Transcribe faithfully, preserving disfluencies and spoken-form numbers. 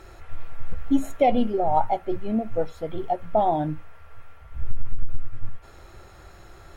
He studied law at the University of Bonn.